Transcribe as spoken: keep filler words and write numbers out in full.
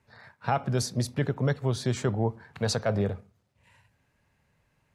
rápidas. Me explica como é que você chegou nessa cadeira.